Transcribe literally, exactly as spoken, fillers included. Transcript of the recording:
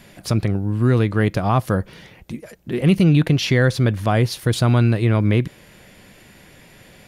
something really great to offer. Do, anything you can share, some advice for someone that, you know, maybe